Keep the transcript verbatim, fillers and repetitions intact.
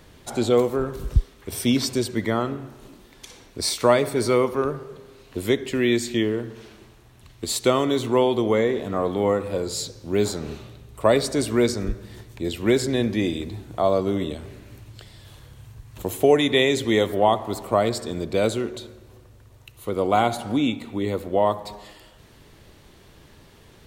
The fast is over, the feast is begun, the strife is over, the victory is here, the stone is rolled away, and our Lord has risen. Christ is risen, he is risen indeed. Alleluia. For forty days we have walked with Christ in the desert. For the last week we have walked